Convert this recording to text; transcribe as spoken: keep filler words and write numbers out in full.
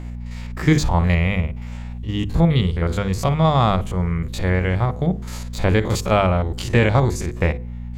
그 전에 이 톰이 여전히 썸머와 좀 재회를 하고 잘 될 것이다 라고 기대를 하고 있을 때